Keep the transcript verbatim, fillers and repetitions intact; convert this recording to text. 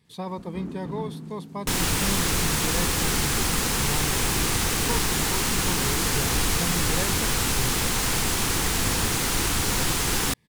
Sabato venti agosto, spazio siamo in diretta.